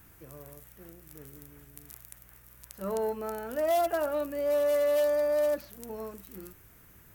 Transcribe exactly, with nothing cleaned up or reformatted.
So my little miss, won't you